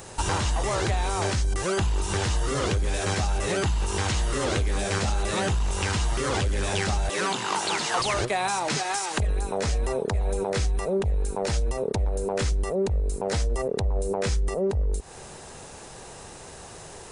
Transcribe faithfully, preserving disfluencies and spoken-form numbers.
I work out. Look at that body. Look at that body. Look at that body. I work out.